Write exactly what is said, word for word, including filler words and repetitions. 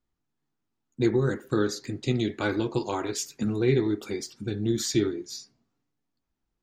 They were at first continued by local artists and later replaced with a new series.